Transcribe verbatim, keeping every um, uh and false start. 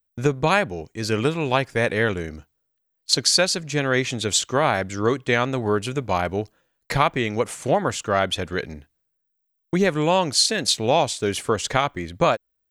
The Bible is a little like that heirloom. Successive generations of scribes wrote down the words of the Bible, copying what former scribes had written. We have long since lost those first copies, but